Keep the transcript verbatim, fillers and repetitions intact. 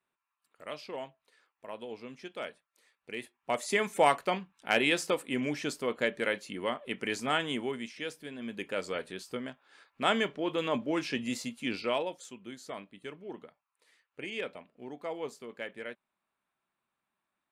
Хорошо. Продолжим читать. По всем фактам арестов имущества кооператива и признания его вещественными доказательствами нами подано больше десяти жалоб в суды Санкт-Петербурга. При этом у руководства кооператива